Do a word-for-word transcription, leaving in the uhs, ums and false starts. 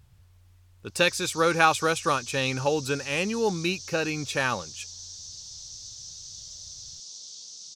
The Texas Roadhouse restaurant chain holds an annual meat cutting challenge.